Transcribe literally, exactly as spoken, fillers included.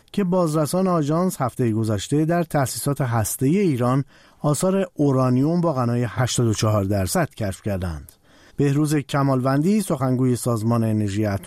که بازرسان آژانس هفته گذشته در تأسیسات هسته‌ای ایران آثار اورانیوم با غنای هشتاد و چهار درصد کشف کردند. بهروز کمالوندی سخنگوی سازمان انرژی اتمی